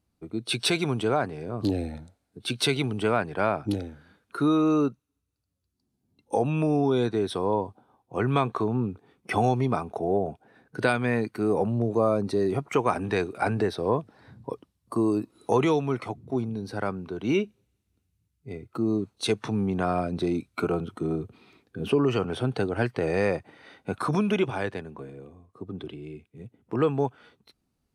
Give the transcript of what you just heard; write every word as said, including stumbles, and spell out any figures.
그 직책이 문제가 아니에요. 네. 직책이 문제가 아니라 네. 그 업무에 대해서 얼만큼 경험이 많고 그 다음에 그 업무가 이제 협조가 안 돼, 안 돼서 어, 그 어려움을 겪고 있는 사람들이 예, 그 제품이나 이제 그런 그 솔루션을 선택을 할 때 그분들이 봐야 되는 거예요. 그분들이 예. 물론 뭐